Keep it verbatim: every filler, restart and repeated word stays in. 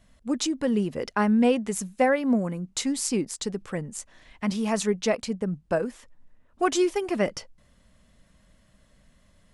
Would you believe it? I made this very morning two suits to the prince, and he has rejected them both. What do you think of it?